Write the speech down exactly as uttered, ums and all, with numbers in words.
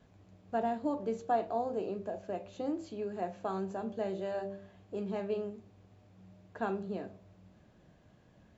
But I hope despite all the imperfections you have found some pleasure in having come here